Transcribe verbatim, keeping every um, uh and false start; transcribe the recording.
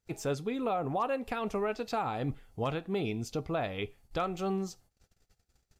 as we learn one encounter at a time what it means to play Dungeons